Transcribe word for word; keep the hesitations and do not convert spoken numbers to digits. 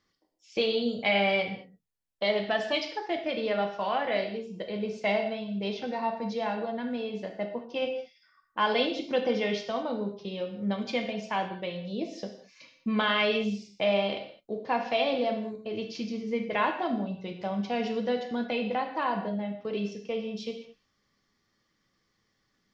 Sim, é, é bastante cafeteria lá fora, eles, eles servem, deixam a garrafa de água na mesa, até porque, além de proteger o estômago, que eu não tinha pensado bem nisso, mas é, o café, ele, é, mu- ele te desidrata muito, então te ajuda a te manter hidratada, né? Por isso que a gente